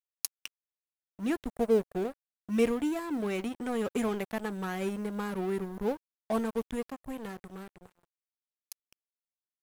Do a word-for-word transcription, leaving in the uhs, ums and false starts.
Nĩ ũtukũ gũkũ mĩrũri ya mweri noyo ĩronekana maĩ-inĩ ma rũĩ rũrũ ona gũtuĩka kwĩna nduma nduma.